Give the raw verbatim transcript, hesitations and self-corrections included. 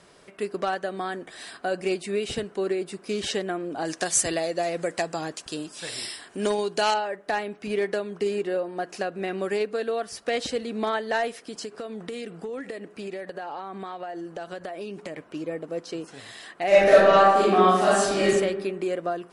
के बाद अमान ग्रेजुएशन पोर एजुकेशन हम अलता सलायदा है बटा बात के नो दा टाइम पीरियड हम डेर मतलब मेमोरेबल और स्पेशली माँ लाइफ की चिकम डेर गोल्डन पीरियड दा आ मावल दा गदा इंटर पीरियड बचे ए बात की माँ फर्स्ट ईयर सेकंड ईयर वाल